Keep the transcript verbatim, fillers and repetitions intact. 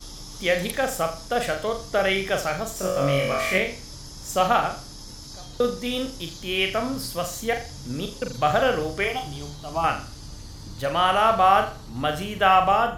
इत्यधिकसप्तशतोत्तरैकसहस्रतमे वर्षे सः कमरुद्दीन् इत्येतं स्वस्य मीर् बहररूपेण नियुक्तवान्। जमालाबाद्, मजीदाबाद्